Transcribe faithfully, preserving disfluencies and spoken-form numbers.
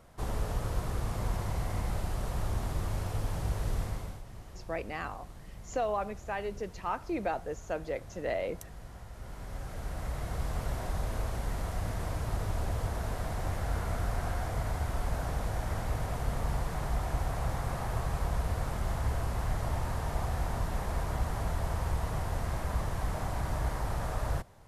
Right now. So I'm excited to talk to you about this subject today.